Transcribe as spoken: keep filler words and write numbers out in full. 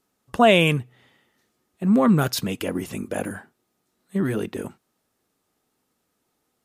plain, and warm nuts make everything better. They really do.